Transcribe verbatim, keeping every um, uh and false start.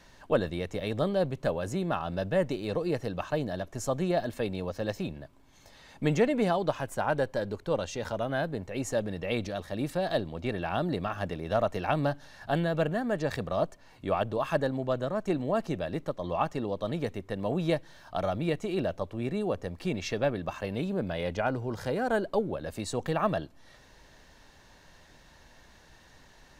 والذي يأتي أيضا بالتوازي مع مبادئ رؤية البحرين الاقتصادية ألفين وثلاثين. من جانبها أوضحت سعادة الدكتورة الشيخة رنا بنت عيسى بن دعيج الخليفة المدير العام لمعهد الإدارة العامة أن برنامج خبرات يعد أحد المبادرات المواكبة للتطلعات الوطنية التنموية الرامية إلى تطوير وتمكين الشباب البحريني مما يجعله الخيار الأول في سوق العمل.